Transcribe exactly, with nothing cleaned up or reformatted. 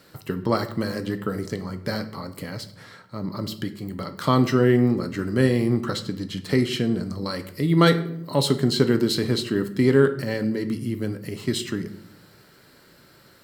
after Black Magic or anything like that podcast. Um, I'm speaking about Conjuring, Legerdemain, Prestidigitation, and the like. You might also consider this a history of theater and maybe even a history